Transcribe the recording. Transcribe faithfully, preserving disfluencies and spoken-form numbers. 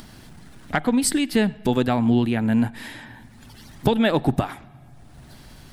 Ako myslíte? Povedal Mullianen. Poďme okupa.